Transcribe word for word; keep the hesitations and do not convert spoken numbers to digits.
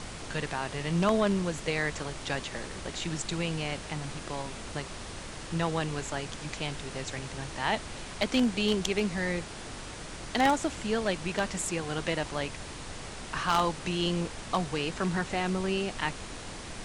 good about it, and no one was there to like judge her. Like she was doing it, and then people like no one was like, you can't do this or anything like that. I think being giving her, and I also feel like we got to see a little bit of like how being away from her family act